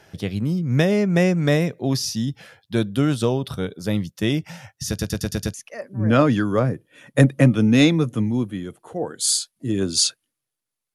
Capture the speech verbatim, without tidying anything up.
Carini, mais, mais, mais aussi de deux autres invités. No, you're right. And, and the name of the movie, of course, is